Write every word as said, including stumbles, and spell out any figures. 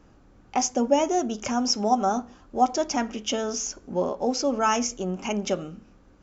as the weather becomes warmer water temperatures will also rise in tandem